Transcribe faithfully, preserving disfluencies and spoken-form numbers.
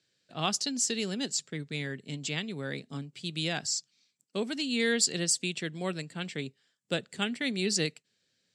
Austin City Limits premiered in January on P B S. Over the years, it has featured more than country, but country music